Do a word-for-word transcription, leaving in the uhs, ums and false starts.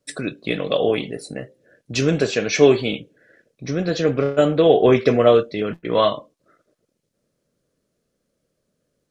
作るっていうのが多いですね。自分たちの商品、自分たちのブランドを置いてもらうっていうよりは、